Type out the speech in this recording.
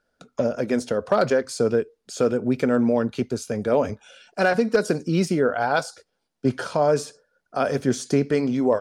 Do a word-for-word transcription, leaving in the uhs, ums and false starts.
uh, against our projects so that so that we can earn more and keep this thing going. And I think that's an easier ask because uh, if you're steeping, you are